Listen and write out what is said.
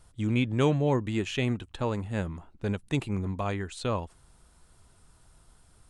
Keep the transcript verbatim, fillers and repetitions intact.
You need no more be ashamed of telling him than of thinking them by yourself.